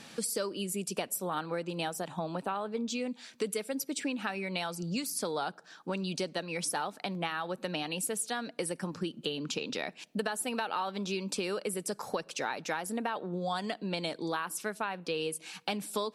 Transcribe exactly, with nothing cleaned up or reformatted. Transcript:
It was so easy to get salon-worthy nails at home with Olive and June. The difference between how your nails used to look when you did them yourself and now with the Mani system is a complete game changer. The best thing about Olive and June too is it's a quick dry. Dries in about one minute, lasts for five days, and full